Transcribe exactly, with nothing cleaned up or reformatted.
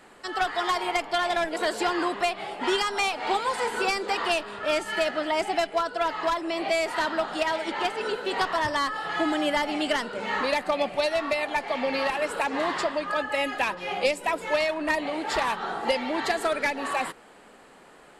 Con la directora de la organización, Lupe, dígame, ¿cómo se siente que este, pues la S B cuatro actualmente está bloqueado y qué significa para la comunidad inmigrante? Mira, como pueden ver, la comunidad está mucho, muy contenta. Esta fue una lucha de muchas organizaciones.